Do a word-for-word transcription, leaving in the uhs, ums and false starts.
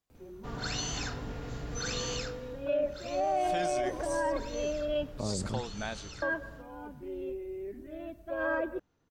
Physics. This is called magic.